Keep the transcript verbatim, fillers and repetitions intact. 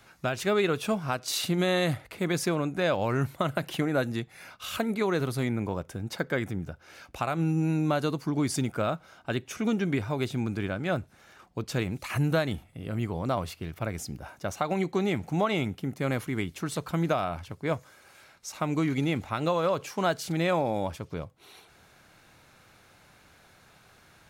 날씨가 왜 이렇죠? 아침에 케이비에스에 오는데 얼마나 기온이 낮은지 한겨울에 들어서 있는 것 같은 착각이 듭니다. 바람마저도 불고 있으니까 아직 출근 준비하고 계신 분들이라면 옷차림 단단히 여미고 나오시길 바라겠습니다. 자, 사공육구 님 굿모닝 김태현의 프리웨이 출석합니다 하셨고요. 삼구육이 님 반가워요. 추운 아침이네요 하셨고요.